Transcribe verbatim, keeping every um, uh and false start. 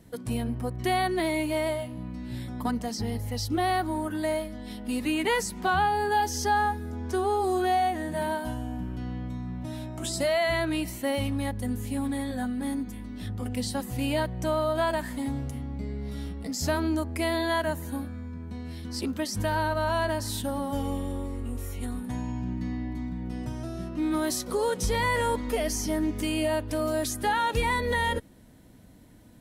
¿Cuánto tiempo te negué? ¿Cuántas veces me burlé? Vivir espaldas a tu verdad. Puse mi fe y mi atención en la mente, porque eso hacía toda la gente, pensando que en la razón siempre estaba la solución. No escuché lo que sentía, todo está bien.